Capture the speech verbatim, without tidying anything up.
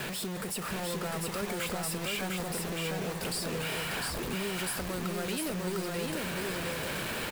химико-технолога, а в итоге ушла совершенно в другую отрасль. Мы уже с тобой говорили, мы говорили.